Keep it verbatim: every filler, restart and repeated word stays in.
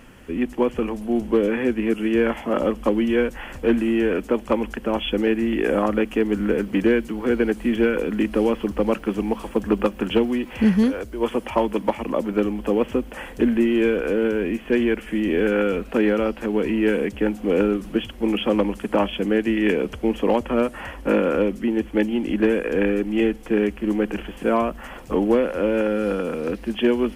يتواصل هبوب هذه الرياح القوية اللي تبقى من القطاع الشمالي على كامل البلاد، وهذا نتيجة لتواصل تمركز المنخفض للضغط الجوي بوسط حوض البحر الأبيض المتوسط اللي يسير في طيارات هوائية كانت باش تكون إن شاء الله من القطاع الشمالي، تكون سرعتها بين ثمانين إلى مئة كيلومتر في الساعة، وتتجاوز